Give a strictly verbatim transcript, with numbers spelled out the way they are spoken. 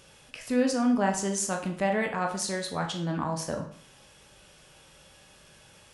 through his own glasses, saw Confederate officers watching them also.